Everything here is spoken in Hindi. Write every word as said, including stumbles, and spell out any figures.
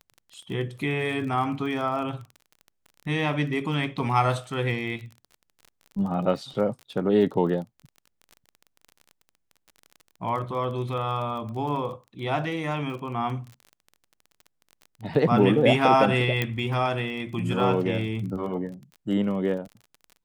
स्टेट के नाम तो यार है, अभी देखो ना, एक तो महाराष्ट्र है। महाराष्ट्र, चलो एक हो गया। और तो और दूसरा वो याद है यार मेरे को नाम। अरे बाद में बोलो यार, बिहार कौन सा। है, बिहार है, दो हो गुजरात है। गया, दो हो गया, तीन हो गया।